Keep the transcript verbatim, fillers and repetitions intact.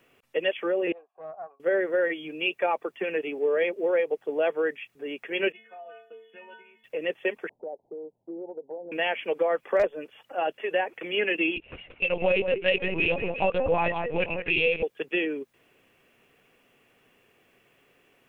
And this really is a very, very unique opportunity. We're, a, we're able to leverage the community college facilities and its infrastructure to be able to bring a National Guard presence uh, to that community in a way that maybe we otherwise wouldn't be able to do.